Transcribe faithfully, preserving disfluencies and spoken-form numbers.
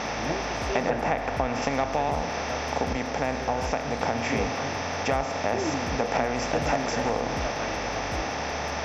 An attack on Singapore could be planned outside the country, just as the Paris attacks were.